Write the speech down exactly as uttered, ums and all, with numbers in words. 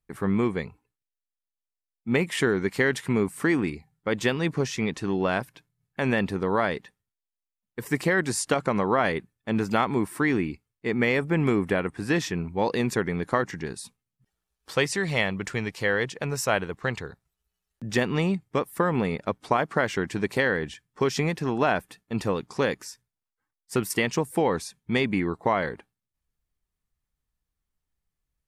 from moving. Make sure the carriage can move freely by gently pushing it to the left and then to the right. If the carriage is stuck on the right and does not move freely, it may have been moved out of position while inserting the cartridges. Place your hand between the carriage and the side of the printer. Gently but firmly apply pressure to the carriage, pushing it to the left until it clicks. Substantial force may be required.